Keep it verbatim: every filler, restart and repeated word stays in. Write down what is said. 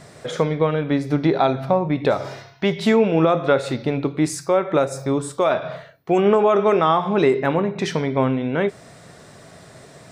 সমীকরণের বীজ দুটি আলফা ও বিটা, পি কিউ মূলদ রাশি কিন্তু P square plus Q square পূর্ণবর্গ না হলে এমন একটি সমীকরণ নির্ণয়।